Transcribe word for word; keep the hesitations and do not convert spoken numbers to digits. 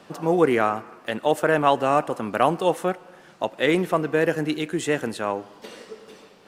Moria en offer hem aldaar tot een brandoffer op een van de bergen die ik u zeggen zal.